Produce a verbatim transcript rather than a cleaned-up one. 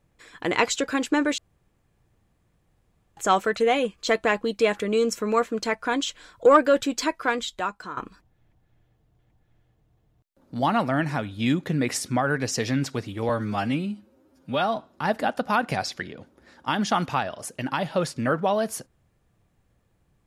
An Extra Crunch membership. That's all for today. Check back weekday afternoons for more from TechCrunch or go to tech crunch dot com. Want to learn how you can make smarter decisions with your money? Well, I've got the podcast for you. I'm Sean Pyles, and I host NerdWallet's